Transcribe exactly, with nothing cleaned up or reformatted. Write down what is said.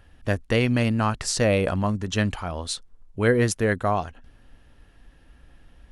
that they may not say among the Gentiles, Where is their God?